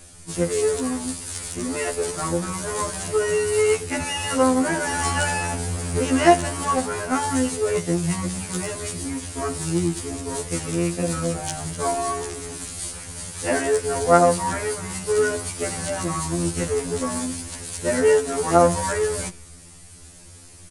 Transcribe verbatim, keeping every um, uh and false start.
There is no wild boy, get along, get along. There is no wild boy.